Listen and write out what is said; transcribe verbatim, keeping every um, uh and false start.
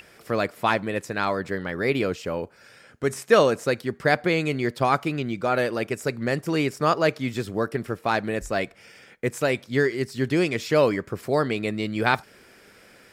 for like five minutes an hour during my radio show. But still, it's like you're prepping and you're talking and you gotta like, it's like mentally, it's not like you're just working for five minutes. Like it's like you're, it's, you're doing a show, you're performing, and then you have